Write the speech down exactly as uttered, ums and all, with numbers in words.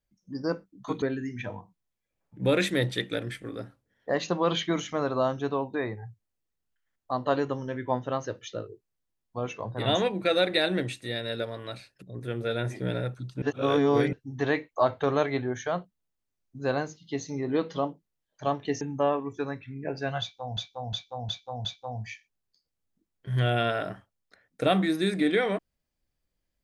Bizde kod belli değilmiş ama. Barış mı edeceklermiş burada? Ya işte barış görüşmeleri daha önce de oldu ya yine. Antalya'da mı ne bir konferans yapmışlardı. Barış Ya konferansı. ama bu kadar gelmemişti yani elemanlar. Atıyorum Zelenski, Meral, Putin. Direkt, yo, yo, Böyle. direkt aktörler geliyor şu an. Zelenski kesin geliyor. Trump Trump kesin daha Rusya'dan kimin geleceğini açıklamamış. Açıklamamış. Açıklamamış. Açıklamamış. Açıklamamış. Ha. Trump yüzde yüz geliyor mu?